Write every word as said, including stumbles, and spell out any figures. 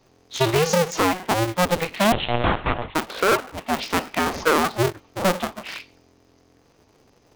Zu diesem Zeitpunkt wurde die Kirche nach einem Verzug nach Stadtgarshausen unterrichtet.